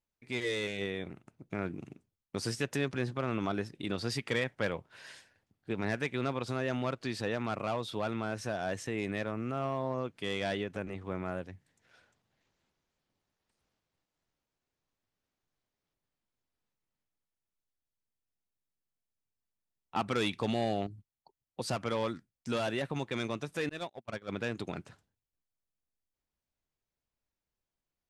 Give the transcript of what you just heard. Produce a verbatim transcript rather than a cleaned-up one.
que eh, no sé si has tenido experiencias paranormales y no sé si crees, pero imagínate que una persona haya muerto y se haya amarrado su alma a, esa- a ese dinero. No, qué gallo tan hijo de madre. Ah, pero ¿y cómo? O sea, pero ¿lo darías como que me encontré este dinero o para que lo metas en tu cuenta?